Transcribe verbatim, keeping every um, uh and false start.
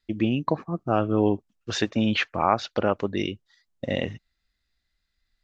e bem confortável. Você tem espaço para poder é,